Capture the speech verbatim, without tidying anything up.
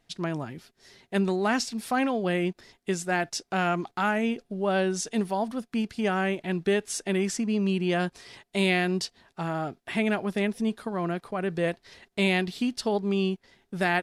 my life. And the last and final way is that um, I was involved with B P I and B I T S and A C B Media and uh, hanging out with Anthony Corona quite a bit. And he told me that